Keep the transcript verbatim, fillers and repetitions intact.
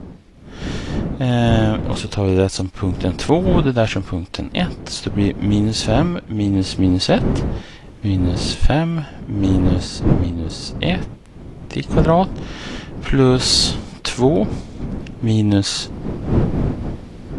Eh, och så tar vi det som punkten två och det där som punkten ett. Så det blir minus fem, minus minus ett, minus fem, minus minus ett i kvadrat, plus två, minus